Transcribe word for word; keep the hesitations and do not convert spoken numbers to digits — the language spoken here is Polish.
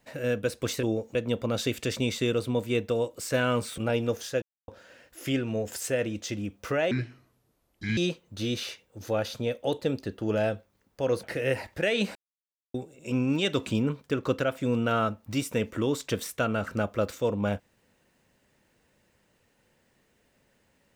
bezpośrednio po naszej wcześniejszej rozmowie do seansu najnowszego filmu w serii, czyli Prey. I dziś właśnie o tym tytule porozmawiamy. Prey nie do kin, tylko trafił na Disney plus, czy w Stanach na platformę